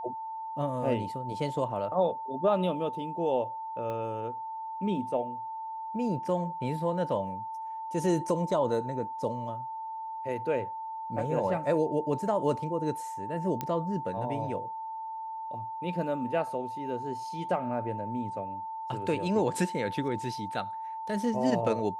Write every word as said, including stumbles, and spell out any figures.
嗯，你哎，说，你先说好了。然后我不知道你有没有听过呃密宗。密宗，你是说那种就是宗教的那个宗吗？哎，对，那没有哎、哎，个像我我我知道我有听过这个词，但是我不知道日本那边哦有哦，你可能比较熟悉的是西藏那边的密宗，啊。对，是不是有听？因为我之前有去过一次西藏，但是日本我哦